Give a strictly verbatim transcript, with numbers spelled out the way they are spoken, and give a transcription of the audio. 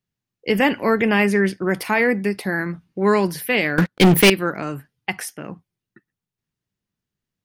Event organizers retired the term "World's Fair" in favor of "Expo".